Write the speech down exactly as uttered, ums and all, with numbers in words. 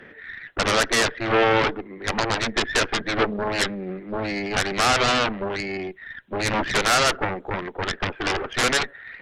La verdad que ha sido, digamos, la gente se ha sentido muy muy animada, muy muy emocionada con, con, con estas celebraciones.